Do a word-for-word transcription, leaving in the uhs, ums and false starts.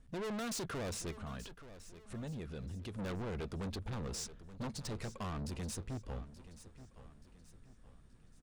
"They will massacre us," they cried, for many of them had given their word at the Winter Palace not to take up arms against the people.